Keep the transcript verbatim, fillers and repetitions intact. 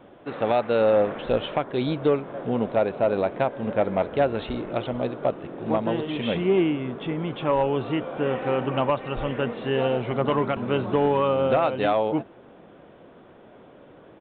Să vadă, să-și facă idol, unul care sare la cap, unul care marchează și așa mai departe, cum Poate am avut și noi. Și ei, cei mici, au auzit că dumneavoastră sunteți jucătorul care aveți două... Da, de au...